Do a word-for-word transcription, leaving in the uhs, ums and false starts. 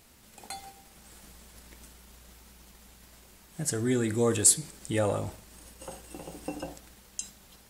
That's a really gorgeous yellow.